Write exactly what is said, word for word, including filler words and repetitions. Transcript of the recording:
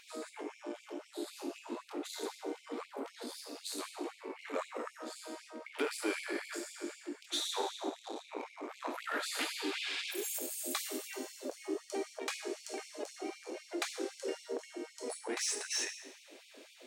Questa sì.